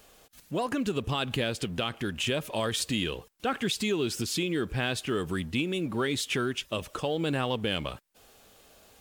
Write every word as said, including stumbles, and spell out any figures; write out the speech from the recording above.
Welcome to the podcast of Doctor Jeff R. Steele. Doctor Steele is the senior pastor of Redeeming Grace Church of Cullman, Alabama.